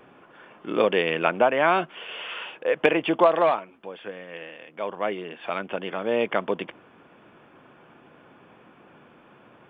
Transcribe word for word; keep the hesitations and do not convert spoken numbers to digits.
lore landarea. E, perritxuko arloan, pues, e, gaur bai, zalantzarik gabe, kanpotik